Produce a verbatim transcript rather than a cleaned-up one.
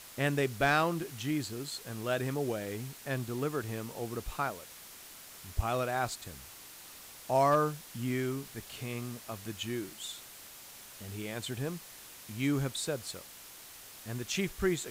And they bound Jesus and led him away and delivered him over to Pilate. And Pilate asked him, "Are you the king of the Jews?" And he answered him, "You have said so." And the chief priests